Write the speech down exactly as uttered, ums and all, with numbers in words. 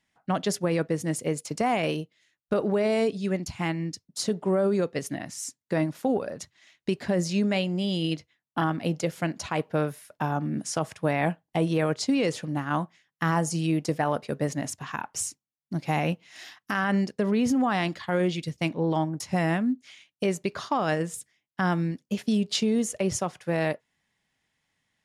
not just where your business is today, but where you intend to grow your business going forward, because you may need um, a different type of um, software a year or two years from now as you develop your business, perhaps. Okay. And the reason why I encourage you to think long term is because um, if you choose a software